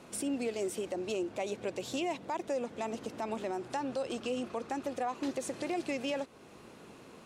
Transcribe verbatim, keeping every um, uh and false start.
sin violencia, y también calles protegidas es parte de los planes que estamos levantando y que es importante el trabajo intersectorial que hoy día los